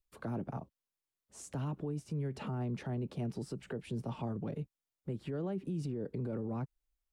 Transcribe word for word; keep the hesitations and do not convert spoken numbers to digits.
forgot about. Stop wasting your time trying to cancel subscriptions the hard way. Make your life easier and go to rock